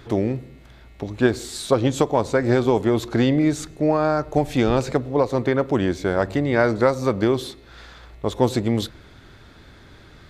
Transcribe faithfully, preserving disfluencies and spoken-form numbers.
Um, porque a gente só consegue resolver os crimes com a confiança que a população tem na polícia. Aqui em Linhares, graças a Deus, nós conseguimos